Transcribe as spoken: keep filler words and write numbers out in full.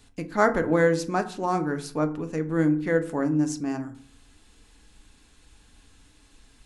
A carpet wears much longer swept with a broom cared for in this manner.